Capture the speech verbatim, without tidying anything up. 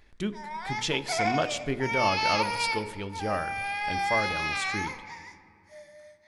Duke could chase a much bigger dog out of the Schofield's yard and far down the street.